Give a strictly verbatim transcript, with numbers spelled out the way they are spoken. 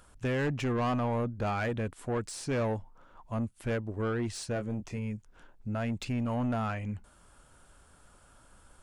There, Geronimo died at Fort Sill on February seventeenth, nineteen oh nine.